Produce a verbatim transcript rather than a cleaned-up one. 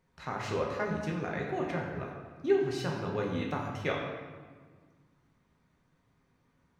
他说他已经来过这儿了，又吓了我一大跳。